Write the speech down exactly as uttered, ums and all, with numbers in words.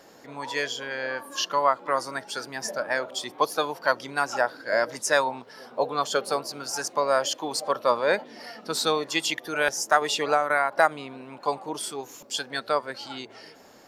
Młodzieży w szkołach prowadzonych przez miasto Ełk, czyli w podstawówkach, w gimnazjach, w liceum ogólnokształcącym w zespole szkół sportowych. To są dzieci, które stały się laureatami konkursów przedmiotowych i